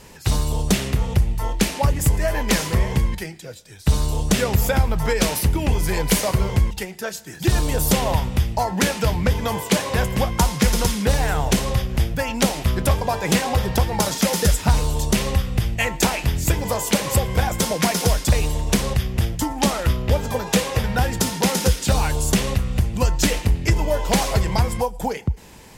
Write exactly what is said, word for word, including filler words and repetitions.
Why you standing there, man? You can't touch this. Yo, sound the bell. School is in, sucker. You can't touch this. Give me a song or rhythm, making them sweat. That's what I'm giving them now. They know. You talk about the hammer, you're talking about a show that's hyped and tight. Singles are sweating so fast, I'm a whiteboard tape. To learn what's it gonna take in the nineties to burn the charts. Legit. Either work hard or you might as well quit.